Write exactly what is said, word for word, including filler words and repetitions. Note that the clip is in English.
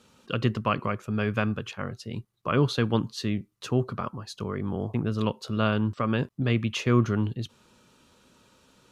I did the bike ride for Movember charity, but I also want to talk about my story more. I think there's a lot to learn from it. Maybe children is